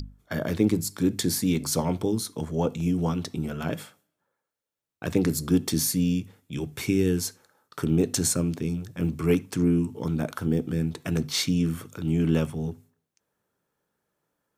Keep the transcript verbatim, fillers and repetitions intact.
I, I think it's good to see examples of what you want in your life. I think it's good to see your peers commit to something and break through on that commitment and achieve a new level.